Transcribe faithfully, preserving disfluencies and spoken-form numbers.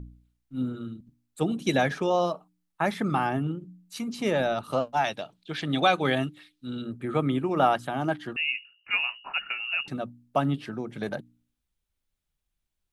嗯，总体来说还是蛮亲切和蔼的。就是你外国人，嗯，比如说迷路了，想让他指路，帮你指路之类的。